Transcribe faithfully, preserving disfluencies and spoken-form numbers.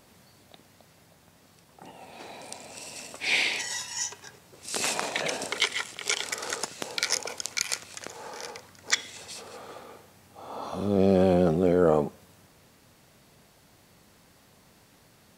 And there I'm